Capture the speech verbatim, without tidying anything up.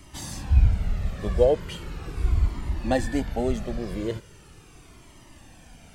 do golpe, mas depois do governo